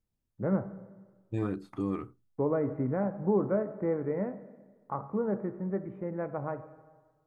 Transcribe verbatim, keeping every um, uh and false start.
Değil mi? Evet, doğru. Dolayısıyla burada devreye aklın ötesinde bir şeyler daha